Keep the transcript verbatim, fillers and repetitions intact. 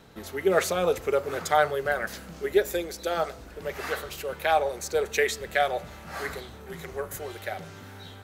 We get our silage put up in a timely manner. We get things done that make a difference to our cattle. Instead of chasing the cattle, we can we can work for the cattle.